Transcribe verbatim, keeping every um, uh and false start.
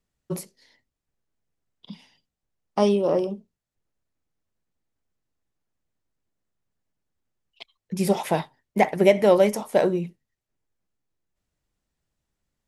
ايوه ايوه. دي تحفة، لا بجد والله تحفة قوي.